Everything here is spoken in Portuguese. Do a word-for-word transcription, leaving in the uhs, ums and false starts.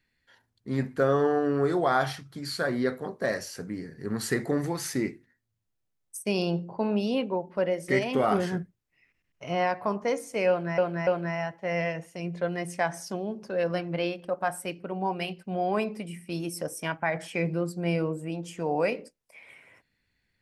Então, eu acho que isso aí acontece, sabia? Eu não sei com você. Sim, comigo, por O que que tu exemplo, acha? é, aconteceu, né? Eu, né? eu, né, Até você entrou nesse assunto, eu lembrei que eu passei por um momento muito difícil, assim, a partir dos meus vinte e oito.